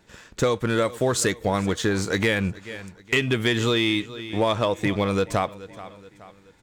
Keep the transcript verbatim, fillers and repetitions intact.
to open it up for Saquon, which is, again, individually, while healthy, one of the top